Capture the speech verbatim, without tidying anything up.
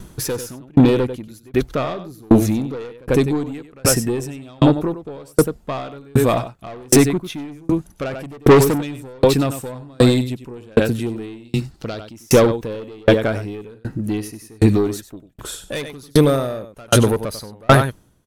negociação primeiro aqui dos deputados, ouvindo a categoria para se desenhar uma proposta para levar ao Executivo, para que depois também volte na forma aí de projeto de lei para que se altere a carreira desses servidores públicos. É, inclusive na, na votação da